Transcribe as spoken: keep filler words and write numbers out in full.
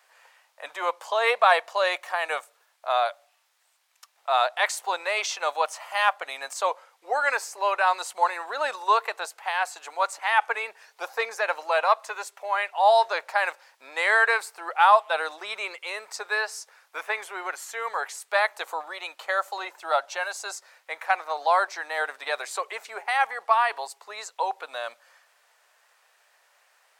and do a play-by-play kind of uh, uh, explanation of what's happening. And so we're going to slow down this morning and really look at this passage and what's happening, the things that have led up to this point, all the kind of narratives throughout that are leading into this, the things we would assume or expect if we're reading carefully throughout Genesis and kind of the larger narrative together. So if you have your Bibles, please open them